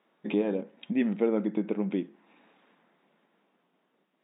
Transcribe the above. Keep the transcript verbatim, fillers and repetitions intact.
¿Qué era? Dime, perdón que te interrumpí.